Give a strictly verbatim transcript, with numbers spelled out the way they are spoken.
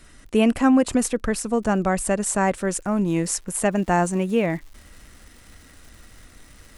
The income which Mister Percival Dunbar set aside for his own use was seven thousand a year.